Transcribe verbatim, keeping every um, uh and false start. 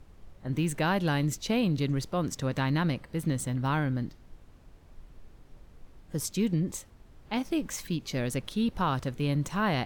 And these guidelines change in response to a dynamic business environment. For students, ethics feature as a key part of the entire